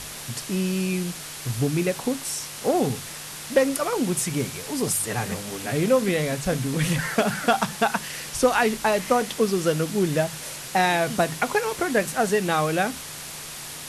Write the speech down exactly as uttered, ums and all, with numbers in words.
ivumile cooks. Oh, bengicabanga ukuthi ke uzosizela nokudla. You know mina ngiyathanda ukudla. So I I thought uzoza nokudla uh but akhona ama products aze nawo la